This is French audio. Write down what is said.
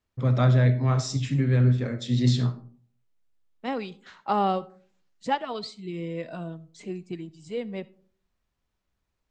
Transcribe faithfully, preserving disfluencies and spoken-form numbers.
Partage avec moi si tu devais me faire une suggestion. Ben oui, euh, j'adore aussi les euh, séries télévisées, mais